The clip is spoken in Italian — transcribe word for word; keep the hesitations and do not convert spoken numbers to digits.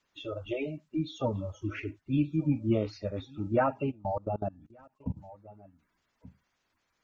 Le sorgenti sono suscettibili di essere studiate in modo analitico.